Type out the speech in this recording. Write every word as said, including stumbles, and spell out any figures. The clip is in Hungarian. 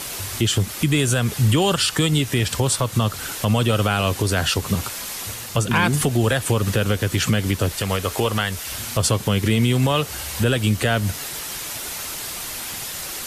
és idézem, gyors könnyítést hozhatnak a magyar vállalkozásoknak. Az mm. átfogó reformterveket is megvitatja majd a kormány a szakmai grémiummal, de leginkább